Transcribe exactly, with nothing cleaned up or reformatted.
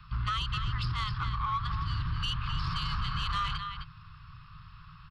ninety percent of all the food we consume in the United States